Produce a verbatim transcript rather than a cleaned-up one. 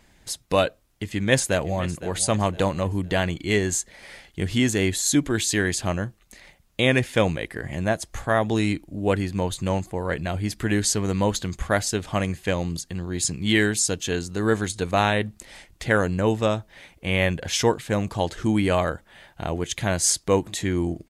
But if you missed that you one missed that or one, somehow don't know who Donnie is, you know, he is a super serious hunter and a filmmaker, and that's probably what he's most known for right now. He's produced some of the most impressive hunting films in recent years, such as The Rivers Divide, Terra Nova, and a short film called Who We Are, uh, which kind of spoke to